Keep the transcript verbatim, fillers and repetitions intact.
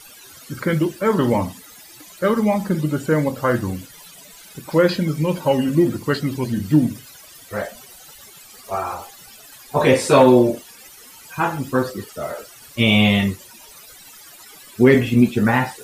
It can do everyone. Everyone can do the same what I do. The question is not how you look, the question is what you do. Right. Wow. Okay, so how did you first get started? And where did you meet your master?